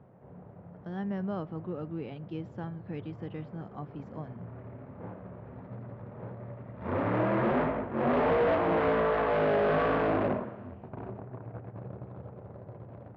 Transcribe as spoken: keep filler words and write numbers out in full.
Another member of her group agreed and gave some creative suggestions of his own.